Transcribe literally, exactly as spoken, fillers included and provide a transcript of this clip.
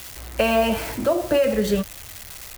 É, Dom Pedro, gente,